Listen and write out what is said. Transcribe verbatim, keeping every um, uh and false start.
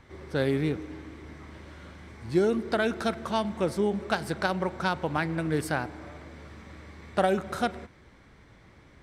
ใจเรียกยืงตรึกขัดคอมกระทรวงกิจกรรมรุกค้าประมาณนังในศาสตร์ตรึกขัด